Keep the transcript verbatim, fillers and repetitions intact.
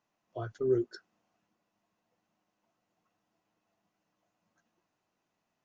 by Farouk.